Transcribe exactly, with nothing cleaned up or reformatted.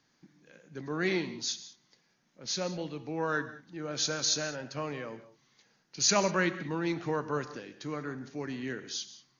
the Marines assembled aboard U S S San Antonio to celebrate the Marine Corps birthday, two hundred forty years.